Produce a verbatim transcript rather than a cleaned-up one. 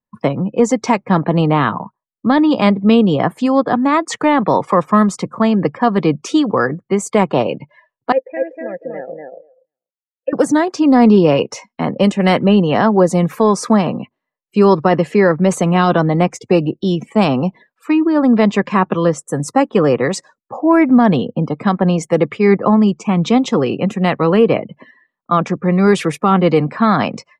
Nothing is a tech company now. Money and mania fueled a mad scramble for firms to claim the coveted T-word this decade. By Paris Martineau. It was nineteen ninety-eight, and internet mania was in full swing. Fueled by the fear of missing out on the next big E-thing, freewheeling venture capitalists and speculators poured money into companies that appeared only tangentially internet-related. Entrepreneurs responded in kind,